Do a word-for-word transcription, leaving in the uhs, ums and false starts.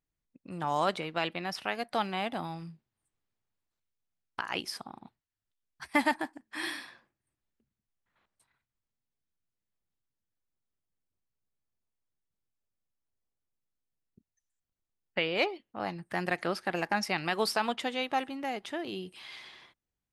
No, J Balvin es reggaetonero. Paiso. Sí, bueno, tendré que buscar la canción. Me gusta mucho J Balvin, de hecho, y